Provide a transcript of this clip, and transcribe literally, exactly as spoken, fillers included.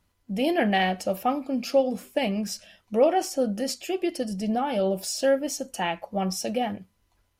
The Internet of Uncontrolled Things brought us a distributed denial-of-service attack once again.